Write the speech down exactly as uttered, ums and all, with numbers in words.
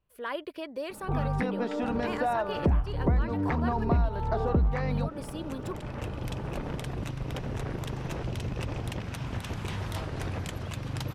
flight खे देर सां करे छॾियो ऐं असांखे इनजी अॻवाट ख़बर बि न ॾिसी मुंहिंजो